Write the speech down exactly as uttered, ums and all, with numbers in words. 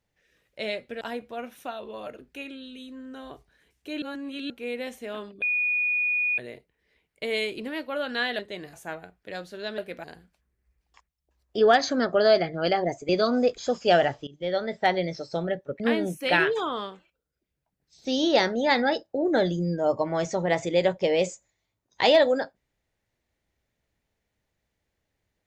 Eh, pero, ay, por favor, qué lindo, qué lindo que era ese hombre. Eh, y no me acuerdo nada de lo que Saba, pero absolutamente lo que pasa. Igual yo me acuerdo de las novelas brasileñas. ¿De dónde? Yo fui a Brasil. ¿De dónde salen esos hombres? Porque Ah, ¿en nunca. serio? Sí, amiga, no hay uno lindo como esos brasileros que ves. Hay algunos.